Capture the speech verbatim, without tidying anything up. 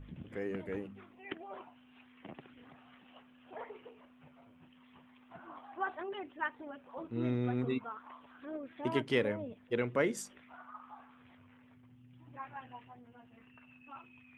Ok, ok. Mm, ¿y, ¿Y qué quiere? ¿Quiere un país?